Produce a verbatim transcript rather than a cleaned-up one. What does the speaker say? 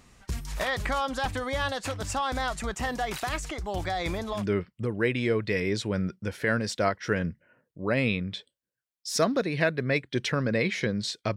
It comes after Rihanna took the time out to attend a basketball game in Los- the the radio days when the fairness doctrine reigned. Somebody had to make determinations